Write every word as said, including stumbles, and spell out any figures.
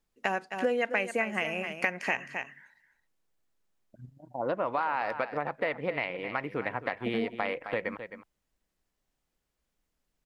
เอ่อเพื่อจะไปเซี่ยงไฮ้กันค่ะค่ะอ๋อแล้วแบบว่าประประทับใจประเทศไหนมากที่สุดนะครับจากที่ไปเคยไปมา